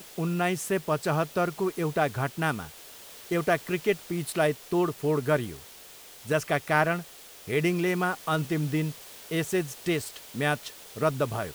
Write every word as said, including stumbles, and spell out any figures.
उन्नाइस सय पचहत्तरको एउटा घटनामा एउटा क्रिकेट पिचलाई तोडफोड गरियो, जसका कारण हेडिङ्लेमा अन्तिम दिन एसेज टेस्ट म्याच रद्द भयो।